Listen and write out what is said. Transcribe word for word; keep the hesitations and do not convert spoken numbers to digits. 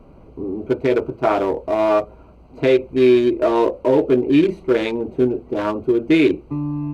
potato, potato. Uh, take the uh, open E string and tune it down to a D.